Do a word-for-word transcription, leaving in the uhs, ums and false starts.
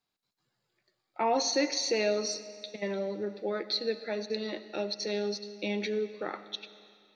All six sales channels report to the President of Sales Andrew Crouch.